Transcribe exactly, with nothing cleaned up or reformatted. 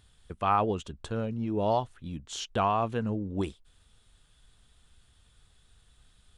If I was to turn you off, you'd starve in a week.